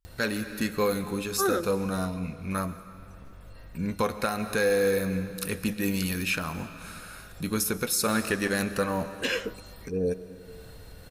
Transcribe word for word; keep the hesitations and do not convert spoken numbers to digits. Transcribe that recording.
apocalittico in cui c'è stata una, una importante epidemia, diciamo, di queste persone che diventano eh,